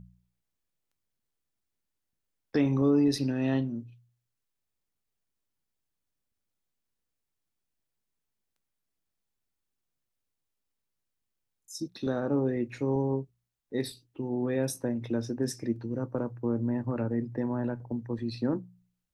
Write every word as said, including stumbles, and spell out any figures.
Tengo diecinueve años. Sí, claro, de hecho estuve hasta en clases de escritura para poder mejorar el tema de la composición